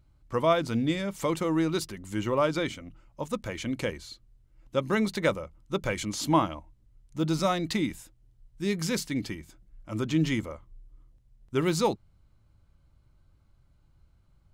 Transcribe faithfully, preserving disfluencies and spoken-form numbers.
provides a near photorealistic visualization of the patient case that brings together the patient's smile, the designed teeth, the existing teeth, and the gingiva. The result